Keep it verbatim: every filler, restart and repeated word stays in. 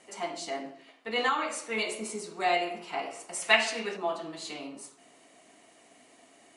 attention. But in our experience, this is rarely the case, especially with modern machines.